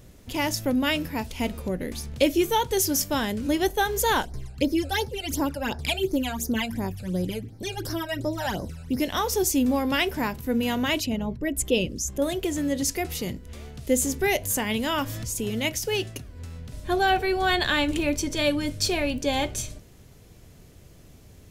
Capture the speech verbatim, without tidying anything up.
Cast from Minecraft headquarters. If you thought this was fun, leave a thumbs up. If you'd like me to talk about anything else Minecraft related, leave a comment below. You can also see more Minecraft from me on my channel, Brit's Games. The link is in the description. This is Brit signing off. See you next week. Hello everyone, I'm here today with Cherry Det.